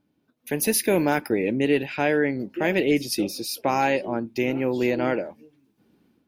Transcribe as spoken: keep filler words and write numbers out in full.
Francisco Macri admitted hiring private agencies to spy on Daniel Leonardo.